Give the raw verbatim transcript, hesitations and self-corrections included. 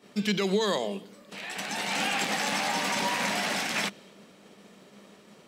into the world.